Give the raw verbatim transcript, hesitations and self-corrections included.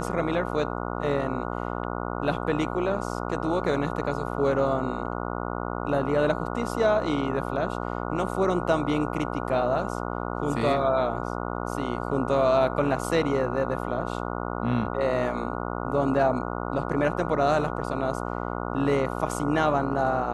Ezra Miller fue en las películas que tuvo, que en este caso fueron la Liga de la Justicia y The Flash, no fueron tan bien criticadas junto ¿Sí? a sí junto a con la serie de The Flash, mm. eh, donde a las primeras temporadas las personas le fascinaban la